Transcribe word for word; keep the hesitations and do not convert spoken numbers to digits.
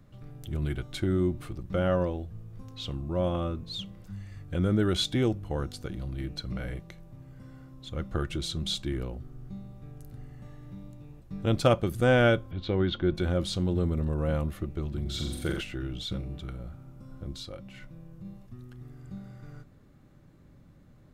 You'll need a tube for the barrel, some rods, and then there are steel ports that you'll need to make. So I purchased some steel. And on top of that, it's always good to have some aluminum around for building some fixtures and, uh, and such.